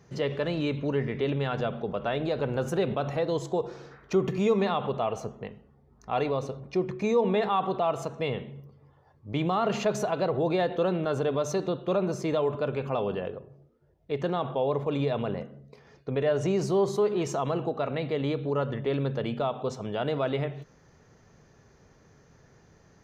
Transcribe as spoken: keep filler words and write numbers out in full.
Check करें, ये पूरे डिटेल में आज आपको बताएंगे। अगर नजरे बद है तो उसको चुटकियों में आप उतार सकते हैं। आ रही बात, चुटकियों में आप उतार सकते हैं। बीमार शख्स अगर हो गया है तुरंत नजरे बद से तो तुरंत सीधा उठ करके खड़ा हो जाएगा। इतना पावरफुल ये अमल है। तो मेरे अजीज़ दोस्तों, इस अमल को करने के लिए पूरा डिटेल में तरीका आपको समझाने वाले हैं।